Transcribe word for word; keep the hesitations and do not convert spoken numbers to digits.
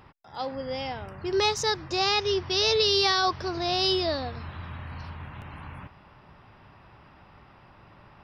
over there. You messed up Daddy video, Kalea.